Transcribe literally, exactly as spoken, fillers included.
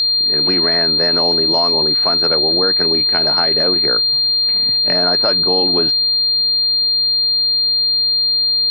And we ran then only long-only funds. I thought, well, where can we kind of hide out here? And I thought gold was